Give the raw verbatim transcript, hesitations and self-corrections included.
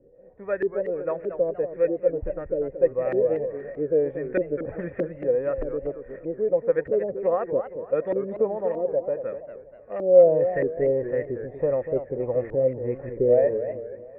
Tout va dépendre, là on fait un test, tout va dépendre de cet intérêt. J'ai une tête de professionnalité, merci beaucoup. Donc ça va être très bon sur rap. T'en es venu comment dans le rap en fait? Ça a été tout seul en fait, c'est les grands frères, ils nous écoutaient.